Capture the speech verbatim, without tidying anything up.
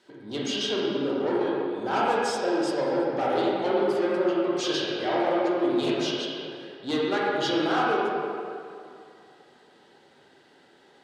Nie przyszedłby do głowy nawet Stanisławowi Barei, oni twierdzą, żeby przyszedł. Ja uważam, żeby nie przyszedł. Jednak, że nawet